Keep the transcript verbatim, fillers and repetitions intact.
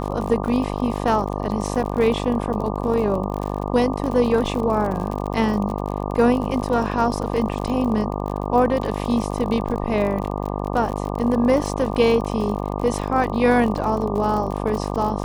of the grief he felt at his separation from Okoyo, went to the Yoshiwara and, going into a house of entertainment, ordered a feast to be prepared. But, in the midst of gaiety, his heart yearned all the while for his lost